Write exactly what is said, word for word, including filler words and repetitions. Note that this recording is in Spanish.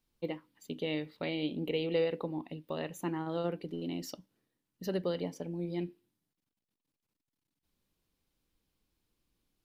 Así que fue increíble ver como el poder sanador que tiene eso. Eso te podría hacer muy bien.